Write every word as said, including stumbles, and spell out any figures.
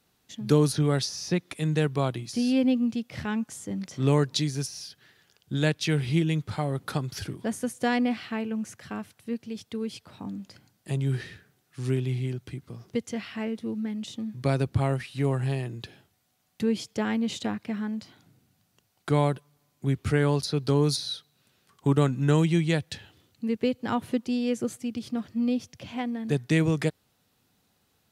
Those who are sick in their bodies. Diejenigen, die krank sind. Lord Jesus, let your healing power come through. Dass das deine Heilungskraft wirklich durchkommt. And you really heal people. Bitte heil du Menschen. By the power of your hand. Durch deine starke Hand. God, we pray also those who don't know you yet. Wir beten auch für die, Jesus, die dich noch nicht kennen. That they will get